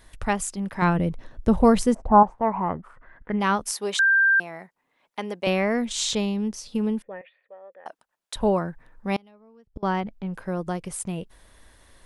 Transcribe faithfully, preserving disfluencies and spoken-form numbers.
pressed and crowded. The horses tossed their heads, the knout swished in the air, and the bare, shamed human flesh swelled up, tore, ran over with blood, and curled like a snake.